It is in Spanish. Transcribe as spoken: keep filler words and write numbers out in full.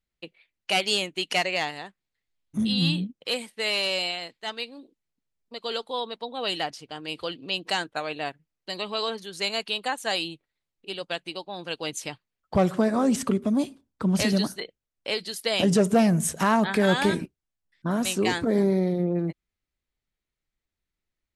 caliente y cargada. Y Ujú. este también me coloco, me pongo a bailar, chica, me, col- me encanta bailar. Tengo el juego de Just Dance aquí en casa y, y lo practico con frecuencia. ¿Cuál juego? Discúlpame. ¿Cómo se El Just, llama? el Just El Dance. Just Dance. Ah, ok, ok. Ajá, Ah, me encanta. súper.